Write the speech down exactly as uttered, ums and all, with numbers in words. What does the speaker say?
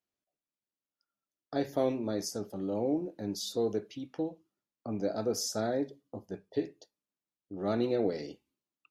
I found myself alone and saw the people on the other side of the pit running away.